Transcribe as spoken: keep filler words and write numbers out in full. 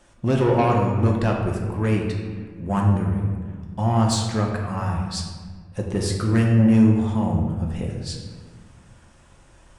Little Otto looked up with great, wondering, awe-struck eyes at this grim new home of his.